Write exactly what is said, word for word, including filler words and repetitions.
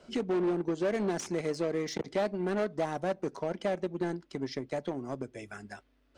که بنیانگذار نسل هزاره شرکت مرا دعوت به کار کرده بودند که به شرکت اونها بپیوندم.